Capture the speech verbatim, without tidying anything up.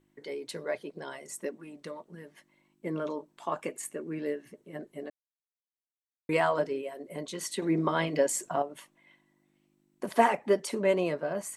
day to recognize that we don't live in little pockets, that we live in, in a reality, and, and just to remind us of the fact that too many of us